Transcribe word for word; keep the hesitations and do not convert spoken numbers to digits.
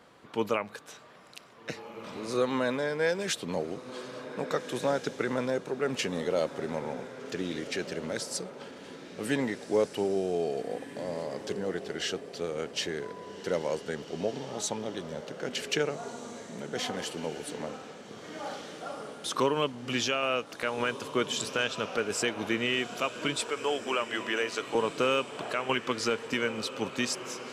под рамката? За мен не е нещо ново, но както знаете, при мен не е проблем, че не играя примерно три или четири месеца. Винаги, когато а, треньорите решат, а, че трябва аз да им помогна, аз съм на линия. Така че вчера не беше нещо ново за мен. Скоро наближава така момента, в който ще станеш на петдесет години. Това по принцип е много голям юбилей за хората, камо ли пък за активен спортист.